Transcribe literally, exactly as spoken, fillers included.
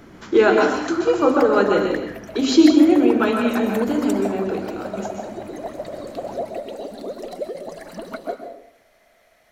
Yeah, I totally forgot about that. If she didn't remind me, I wouldn't have remembered, to be honest.